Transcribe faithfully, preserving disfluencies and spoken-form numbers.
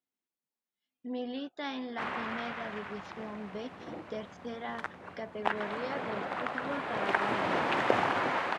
Milita en la Primera División B, tercera categoría del fútbol paraguayo.